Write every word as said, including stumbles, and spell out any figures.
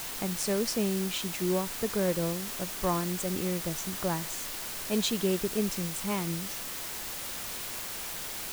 And so saying, she drew off the girdle of bronze and iridescent glass, and she gave it into his hands.